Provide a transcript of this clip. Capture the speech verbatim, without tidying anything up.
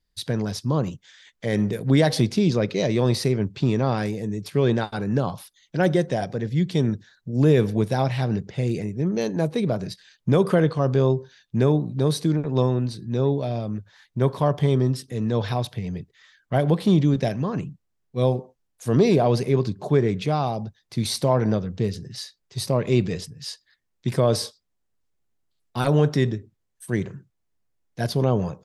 spend less money. And we actually tease like, yeah, you only save in P and I and it's really not enough. And I get that. But if you can live without having to pay anything, man, now think about this, no credit card bill, no, no student loans, no, um, no car payments and no house payment, right? What can you do with that money? Well, for me, I was able to quit a job to start another business, to start a business, because I wanted freedom. That's what I want.